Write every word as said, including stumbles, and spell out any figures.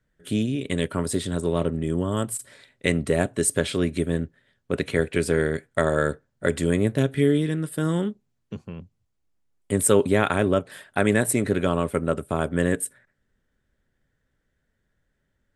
key and a conversation has a lot of nuance and depth, especially given what the characters are are are doing at that period in the film. Hmm. And so, yeah, I love, I mean, that scene could have gone on for another five minutes.